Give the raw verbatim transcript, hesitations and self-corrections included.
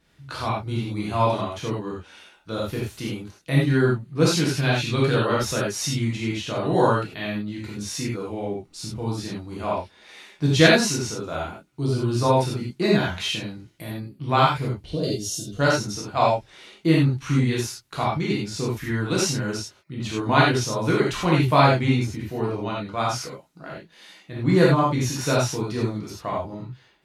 co- meeting we held on October the fifteenth. And your listeners can actually look at our website, c u g h dot org, and you can see the whole symposium we held. The genesis of that was a result of the inaction and lack of place and presence of health in previous C O P meetings. So for your listeners, we need to remind ourselves there were twenty-five meetings before the one in Glasgow, right? And we have not been successful at dealing with this problem.